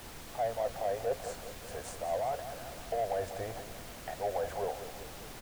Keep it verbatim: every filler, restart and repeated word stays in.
Pay my payments, says Starlight. Always did, and always will.